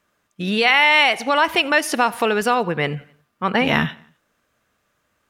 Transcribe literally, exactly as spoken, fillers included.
Yes. Well, I think most of our followers are women, aren't they? Yeah.